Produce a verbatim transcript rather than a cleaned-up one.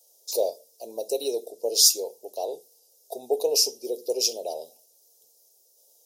que, en matèria de cooperació local, convoca la subdirectora general.